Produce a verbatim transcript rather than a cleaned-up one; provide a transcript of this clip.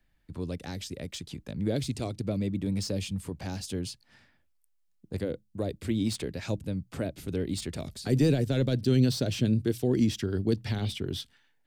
people would like actually execute them. You actually talked about maybe doing a session for pastors, like a right pre-Easter, to help them prep for their Easter talks. I did. I thought about doing a session before Easter with pastors